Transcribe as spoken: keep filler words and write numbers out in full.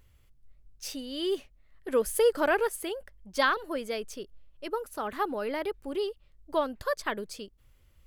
ଛିଃ, ରୋଷେଇ ଘରର ସିଙ୍କ୍ ଜାମ୍ ହୋଇଯାଇଛି ଏବଂ ସଢ଼ା ମଇଳାରେ ପୂରି ଗନ୍ଧ ଛାଡ଼ୁଛି।